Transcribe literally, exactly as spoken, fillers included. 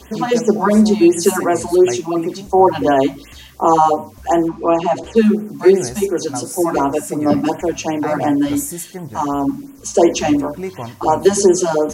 I'm pleased to bring to you Senate Resolution one fifty-four today, uh, and I have two brief speakers in support of it from the Metro Chamber and the um, State Chamber. Uh, this is a